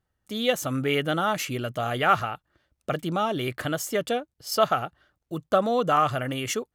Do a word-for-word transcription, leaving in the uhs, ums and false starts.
तीयसंवेदनाशीलतायाः, प्रतिमालेखनस्य च सः उत्तमोदाहरणेषु